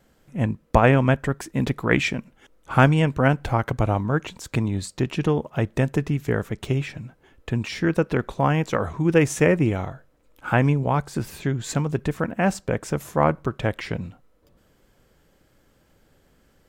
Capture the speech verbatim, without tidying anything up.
and biometrics integration. Jaime and Brent talk about how merchants can use digital identity verification to ensure that their clients are who they say they are. Jaime walks us through some of the different aspects of fraud protection.